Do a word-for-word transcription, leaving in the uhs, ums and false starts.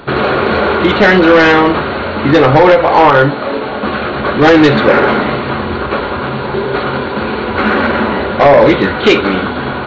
He turns around. He's going to hold up an arm, running this way. Oh, he just kicked me.